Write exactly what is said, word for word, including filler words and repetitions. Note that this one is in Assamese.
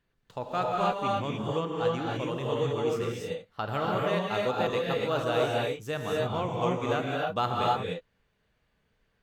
থকা খোৱা পিন্ধন উৰণ আদিও সলনি হ'ব ধৰিছে। সাধাৰণতে আগতে দেখা পোৱা যায় যে মানুহৰ ঘৰবিলাক বাঁহ বেতৰ